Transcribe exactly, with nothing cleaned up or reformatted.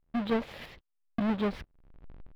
you just you just